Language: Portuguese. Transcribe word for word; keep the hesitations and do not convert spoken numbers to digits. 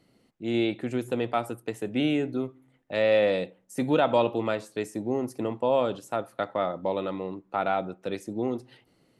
e que o juiz também passa despercebido, é, segura a bola por mais de três segundos, que não pode, sabe? Ficar com a bola na mão parada três segundos.